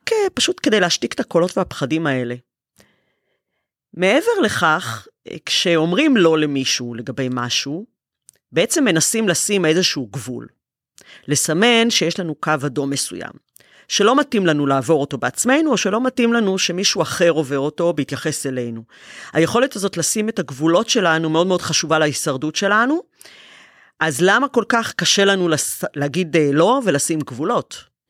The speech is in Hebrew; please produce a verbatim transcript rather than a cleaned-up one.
פשוט כדי להשתיק את הקולות והפחדים האלה. מעבר לכך, כשאומרים לא למישהו לגבי משהו, בעצם מנסים לשים איזשהו גבול. לסמן שיש לנו קו אדום מסוים, שלא מתאים לנו לעבור אותו בעצמנו, או שלא מתאים לנו שמישהו אחר עובר אותו בהתייחס אלינו. היכולת הזאת לשים את הגבולות שלנו מאוד מאוד חשובה להישרדות שלנו, אז למה כל כך קשה לנו לס... להגיד לא ולשים גבולות?